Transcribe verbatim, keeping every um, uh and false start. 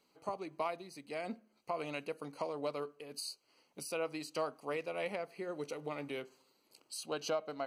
Probably buy these again, probably in a different color, whether it's instead of these dark gray that I have here, which I wanted to switch up in my